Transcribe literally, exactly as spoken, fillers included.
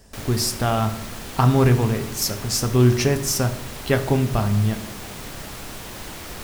questa amorevolezza, questa dolcezza che accompagna